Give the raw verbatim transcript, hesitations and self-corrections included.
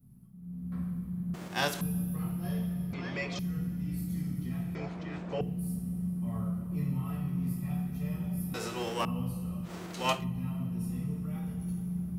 As front leg, make sure these two bolts are in line with these capture channels, as it'll allow us to lock it down with this angle bracket.